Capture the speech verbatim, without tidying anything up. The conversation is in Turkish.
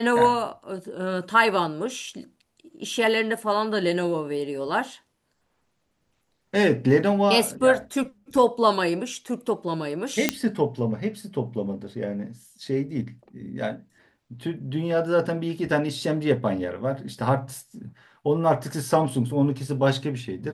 Yani Lenovo e, Tayvan'mış. İş yerlerinde falan da Lenovo veriyorlar. evet, Lenovo yani Casper Türk toplamaymış. Türk toplamaymış. hepsi toplama, hepsi toplamadır. Yani şey değil. Yani tü- dünyada zaten bir iki tane işlemci yapan yer var. İşte hard, onun artık Samsung, onunkisi başka bir şeydir.